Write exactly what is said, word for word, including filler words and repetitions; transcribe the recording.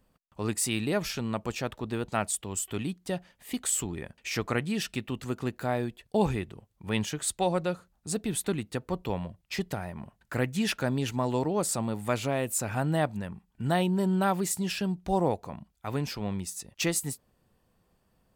Олексій Лєвшин на початку дев'ятнадцятого століття фіксує, що крадіжки тут викликають огиду. В інших спогадах за півстоліття по тому читаємо: «Крадіжка між малоросами вважається ганебним, найненависнішим пороком». А в іншому місці: «Чесність